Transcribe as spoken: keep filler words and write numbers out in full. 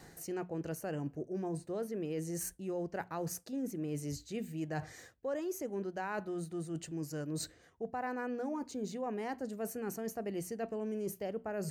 Vacina contra sarampo, uma aos doze meses e outra aos quinze meses de vida. Porém, segundo dados dos últimos anos, o Paraná não atingiu a meta de vacinação estabelecida pelo Ministério para as